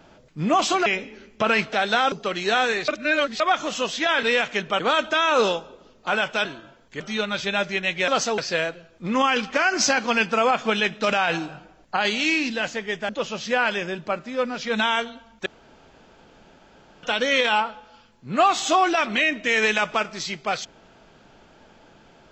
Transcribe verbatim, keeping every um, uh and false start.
no solo para instalar autoridades, para tener el trabajo social, veas que el partido va atado a la tal que el Partido Nacional tiene que hacer, no alcanza con el trabajo electoral. Ahí las secretarias sociales del Partido Nacional tarea no solamente de la participación